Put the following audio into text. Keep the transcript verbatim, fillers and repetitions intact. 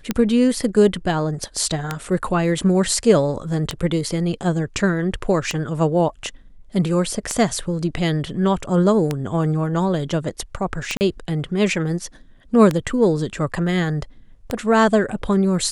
To produce a good balanced staff requires more skill than to produce any other turned portion of a watch, and your success will depend not alone on your knowledge of its proper shape and measurements, nor the tools at your command, but rather upon your